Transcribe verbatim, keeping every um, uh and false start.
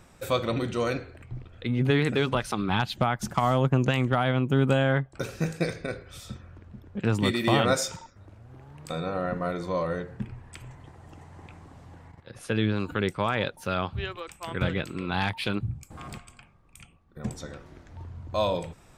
Fuck it, I'm gonna join. There, there's like some Matchbox car looking thing driving through there. It just looks fun. I know, right? Might as well, right? It said he was in pretty quiet, so figured I get in action. Yeah, one second. Oh,